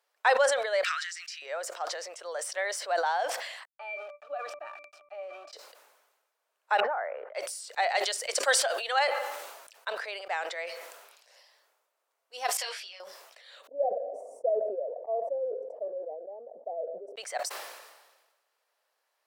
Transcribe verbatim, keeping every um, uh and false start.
I wasn't really apologizing to you. I was apologizing to the listeners who I love and who I respect. And I'm sorry. It's I, I just it's a personal. You know what? I'm creating a boundary. We have so few. We have so few. Also, totally random, but this week's episode.